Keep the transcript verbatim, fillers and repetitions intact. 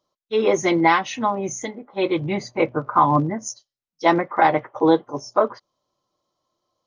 He is a nationally syndicated newspaper columnist, Democratic political spokesman,